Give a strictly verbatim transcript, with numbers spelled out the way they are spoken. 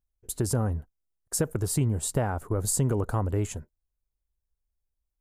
design, except for the senior staff who have single accommodation.